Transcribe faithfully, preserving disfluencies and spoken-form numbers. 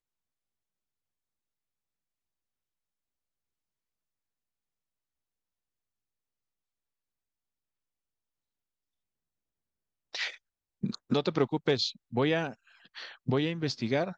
No te preocupes, voy a, voy a investigar